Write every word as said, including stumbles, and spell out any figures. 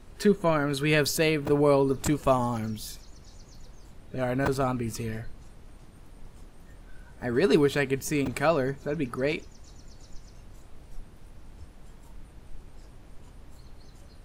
Two farms. We have saved the world of two farms. There are no zombies here. I really wish I could see in color. That'd be great.